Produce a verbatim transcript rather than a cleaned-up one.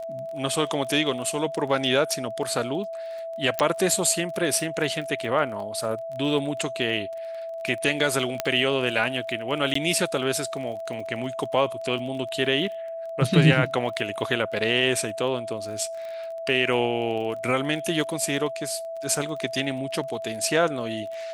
no solo, como te digo, no solo por vanidad, sino por salud. Y aparte eso siempre, siempre hay gente que va, ¿no? O sea, dudo mucho que, que tengas algún periodo del año que, bueno, al inicio tal vez es como, como que muy copado porque todo el mundo quiere ir, pero después ya como que le coge la pereza y todo, entonces, pero realmente yo considero que es, es algo que tiene mucho potencial, ¿no? Y,